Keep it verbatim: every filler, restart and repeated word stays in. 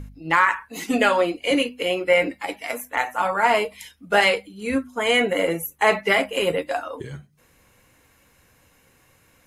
not knowing anything, then I guess that's all right. But you planned this a decade ago. Yeah.